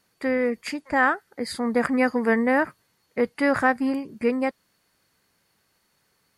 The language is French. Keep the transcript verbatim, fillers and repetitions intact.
Techitta et son dernier gouverneur était Ravil Gueniat.